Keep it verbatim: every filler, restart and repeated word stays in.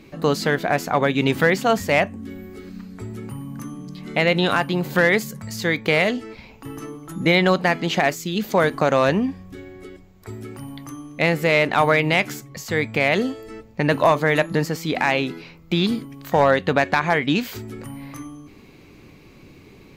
It will serve as our universal set. And then yung ating first circle, denote natin siya as C for koron. And then our next circle na nag-overlap dun sa C ay T for Tubataha Reef.